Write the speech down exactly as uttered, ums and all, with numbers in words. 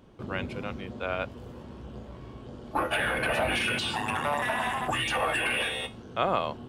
The wrench, I don't need that. Repairing devices. Retargeted. Oh.